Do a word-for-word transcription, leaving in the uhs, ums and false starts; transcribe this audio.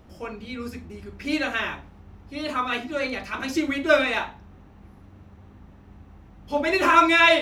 คนที่รู้สึกดีคือพี่ต่างหากที่ได้ทำอะไรที่ตัวเองอยากทำทั้งชีวิตเลยอ่ะผมไม่ได้ทำไง